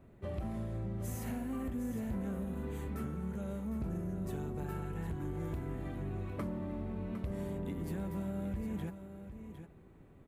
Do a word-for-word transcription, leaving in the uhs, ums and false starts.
잊어버리라